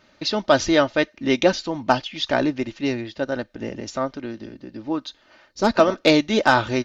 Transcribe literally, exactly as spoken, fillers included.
L'élection passée, en fait, les gars se sont battus jusqu'à aller vérifier les résultats dans les, les- les centres de, de- de- de vote. Ça a quand même aidé à, ré-